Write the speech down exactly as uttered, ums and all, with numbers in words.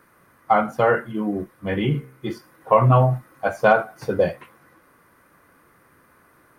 Ansar u Mehdi is Colonel Asad Sadeh.